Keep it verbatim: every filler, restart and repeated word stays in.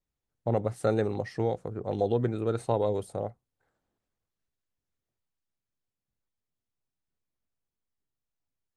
وانا بسلم المشروع، فبيبقى الموضوع بالنسبه لي صعب قوي الصراحه.